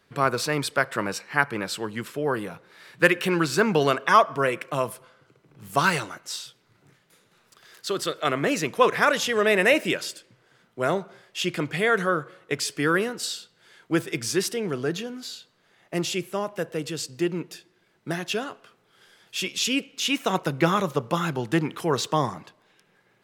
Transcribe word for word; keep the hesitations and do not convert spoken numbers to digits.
by the same spectrum as happiness or euphoria, that it can resemble an outbreak of violence. So it's a, an amazing quote. How did she remain an atheist? Well, she compared her experience with existing religions, and she thought that they just didn't match up. She, she, she thought the God of the Bible didn't correspond.